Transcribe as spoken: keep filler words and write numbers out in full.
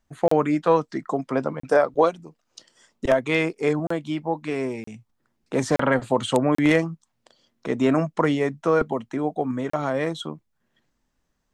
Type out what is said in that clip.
favorito, estoy completamente de acuerdo, ya que es un equipo que, que se reforzó muy bien, que tiene un proyecto deportivo con miras a eso,